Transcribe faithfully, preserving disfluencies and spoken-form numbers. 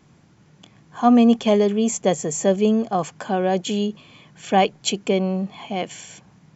how many calories does a serving of Karaage Fried Chicken have